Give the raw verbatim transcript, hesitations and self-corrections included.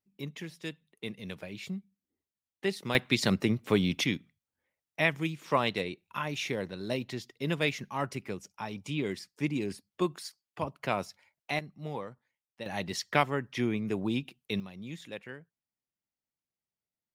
Interested in innovation? This might be something for you too. Every Friday, I share the latest innovation articles, ideas, videos, books, podcasts, and more that I discovered during the week in my newsletter